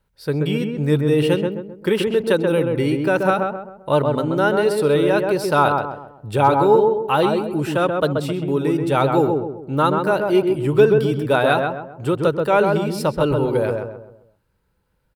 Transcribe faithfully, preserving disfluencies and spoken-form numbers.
संगीत निर्देशन कृष्ण चंद्र डे का था और मन्ना ने सुरैया के साथ जागो आई उषा पंछी बोले जागो नाम का एक युगल गीत गाया जो तत्काल ही सफल हो गया।